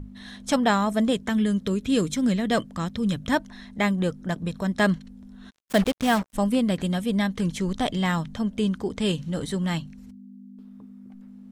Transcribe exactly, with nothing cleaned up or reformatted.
Trong đó, vấn đề tăng lương tối thiểu cho người lao động có thu nhập thấp đang được đặc biệt quan tâm. Phần tiếp theo, phóng viên Đài Tiếng nói Việt Nam thường trú tại Lào thông tin cụ thể nội dung này.